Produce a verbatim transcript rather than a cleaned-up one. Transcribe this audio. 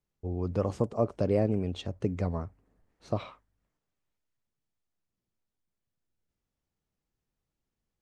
ودراسات اكتر يعني من شهادة الجامعة، صح؟